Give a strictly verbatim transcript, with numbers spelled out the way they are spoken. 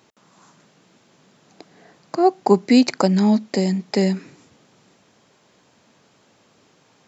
как купить канал тнт